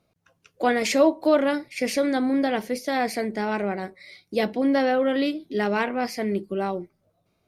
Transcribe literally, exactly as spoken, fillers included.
Quan això ocorre, ja som damunt de la festa de Santa Bàrbara i a punt de veure-li la barba a sant Nicolau.